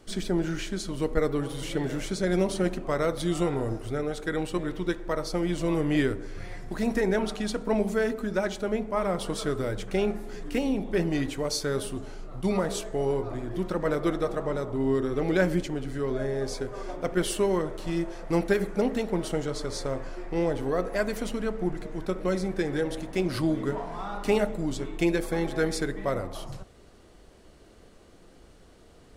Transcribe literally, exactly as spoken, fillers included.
O sistema de justiça, os operadores do sistema de justiça ainda não são equiparados e isonômicos, né? Nós queremos, sobretudo, equiparação e isonomia, porque entendemos que isso é promover a equidade também para a sociedade. Quem, quem permite o acesso do mais pobre, do trabalhador e da trabalhadora, da mulher vítima de violência, da pessoa que não, teve, não tem condições de acessar um advogado, é a Defensoria Pública. Portanto, nós entendemos que quem julga, quem acusa, quem defende devem ser equiparados.